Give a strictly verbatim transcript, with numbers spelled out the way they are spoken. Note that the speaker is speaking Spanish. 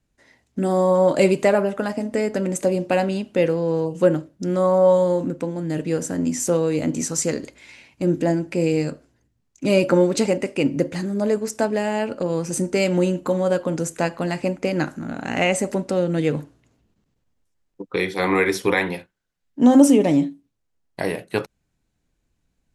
No, evitar hablar con la gente también está bien para mí, pero bueno, no me pongo nerviosa ni soy antisocial. En plan que, eh, como mucha gente que de plano no le gusta hablar o se siente muy incómoda cuando está con la gente, no, no, a ese punto no llego. Ok, o sea, no eres huraña. No, no soy huraña. Ah, ya, yo